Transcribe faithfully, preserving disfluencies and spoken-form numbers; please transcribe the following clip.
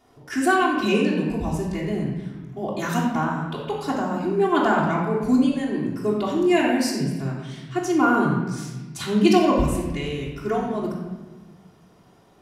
그 사람 개인을 놓고 봤을 때는 어 "야 같다. 똑똑하다. 현명하다."라고 본인은 그걸 또 합리화를 할 수는 있어요. 하지만 장기적으로 봤을 때 그런 거는